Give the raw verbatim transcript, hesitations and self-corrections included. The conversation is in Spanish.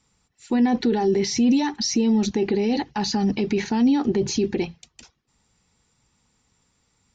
Fue natural de Siria si hemos de creer a San Epifanio de Chipre.